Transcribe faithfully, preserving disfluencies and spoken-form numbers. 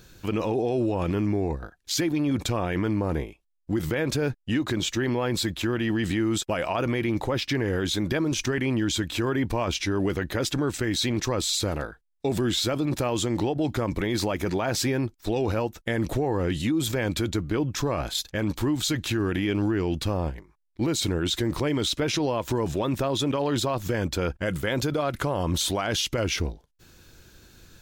seven thousand one and more, saving you time and money. With Vanta, you can streamline security reviews by automating questionnaires and demonstrating your security posture with a customer-facing trust center. Over seven thousand global companies like Atlassian, Flow Health, and Quora use Vanta to build trust and prove security in real time. Listeners can claim a special offer of one thousand dollars off Vanta at vanta dot com slash special.